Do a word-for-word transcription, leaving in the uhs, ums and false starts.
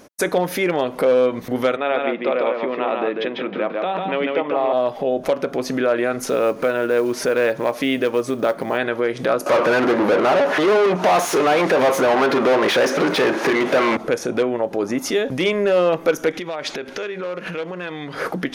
Se confirmă că guvernarea viitoare va fi una de centru-dreapta. Ne uităm la o foarte posibilă alianță P N L-U S R. Va fi de văzut dacă mai e nevoie și de alți parteneri de guvernare. E un pas înainte față de momentul două mii șaisprezece. Trimitem P S D-ul în opoziție. Din perspectiva așteptărilor, rămânem cu picioare